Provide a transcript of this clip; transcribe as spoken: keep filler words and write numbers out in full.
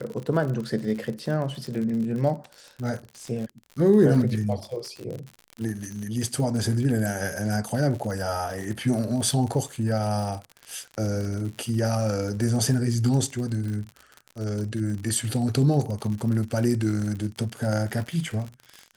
ottomane, donc c'était des chrétiens, ensuite c'est devenu musulman. Ouais. C'est Oui, oui, non, ouais, mais que tu les- penses ça aussi. euh. les- les- l'histoire de cette ville, elle, est elle est incroyable, quoi. Il y a, et puis, on, on sent encore qu'il y a, euh, qu'il y a euh, des anciennes résidences, tu vois, de, euh, de- des sultans ottomans, quoi, comme, comme le palais de, de Topkapi, tu vois.